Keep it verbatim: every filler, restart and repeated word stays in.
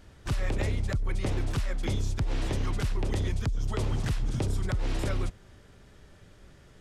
And they never need a plan B. Stick to your memory, and this is where we go. So now you tell